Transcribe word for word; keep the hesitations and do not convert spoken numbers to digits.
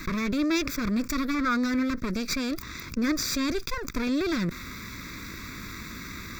Readymade ഫർണിച്ചറുകൾ വാങ്ങാനുള്ള പ്രതീക്ഷയിൽ ഞാൻ ശരിക്കും ത്രില്ലിലാണ്.